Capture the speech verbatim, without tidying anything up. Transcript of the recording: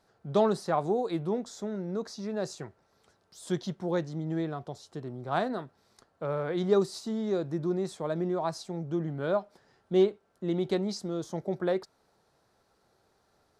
dans le cerveau et donc son oxygénation, ce qui pourrait diminuer l'intensité des migraines. Euh, il y a aussi des données sur l'amélioration de l'humeur, mais les mécanismes sont complexes.